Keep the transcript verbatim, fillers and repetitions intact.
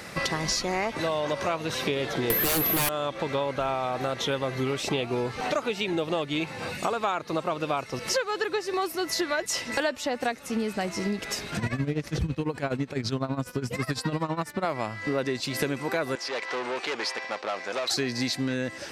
W czasie. No naprawdę świetnie, piękna pogoda, na drzewach dużo śniegu, trochę zimno w nogi, ale warto, naprawdę warto. Trzeba tylko się mocno trzymać. Lepszej atrakcji nie znajdzie nikt. My jesteśmy tu lokalni, także dla nas to jest dosyć normalna sprawa. Dla dzieci chcemy pokazać, jak to było kiedyś tak naprawdę. Zawsze jeździliśmy